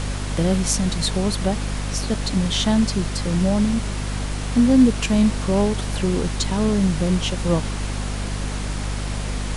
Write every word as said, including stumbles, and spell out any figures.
There he sent his horse back, slept in a shanty till morning, and then the train crawled through a towering bench of rock.